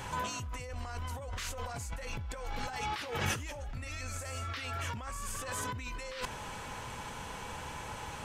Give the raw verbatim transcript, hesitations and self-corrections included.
Ether in my throat, so I stay dope like coke. Hope niggas ain't think my success will be there.